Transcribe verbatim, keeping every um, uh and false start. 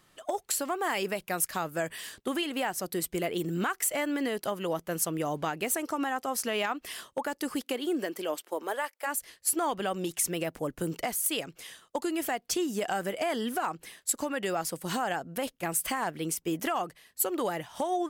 också vara med i veckans cover, då vill vi alltså att du spelar in max en minut av låten som jag och Bagge sen kommer att avslöja, och att du skickar in den till oss på maracas snabel-a mixmegapol punkt se. Och ungefär tio över elva så kommer du alltså få höra veckans tävlingsbidrag, som då är Hold